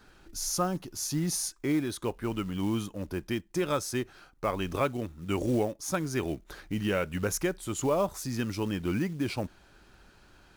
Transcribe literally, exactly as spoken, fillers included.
cinq six et les Scorpions de Mulhouse ont été terrassés par les Dragons de Rouen cinq zéro. Il y a du basket ce soir, sixième journée de Ligue des Champions.